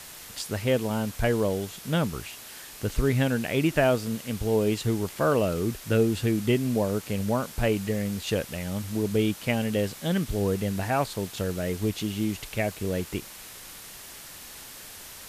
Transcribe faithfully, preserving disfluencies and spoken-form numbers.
It's the headline payrolls numbers. The three hundred eighty thousand employees who were furloughed, those who didn't work and weren't paid during the shutdown, will be counted as unemployed in the household survey, which is used to calculate the